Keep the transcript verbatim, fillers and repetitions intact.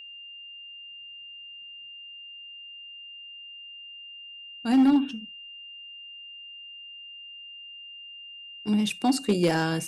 Ouais, non, je, ouais, je pense qu'il y a,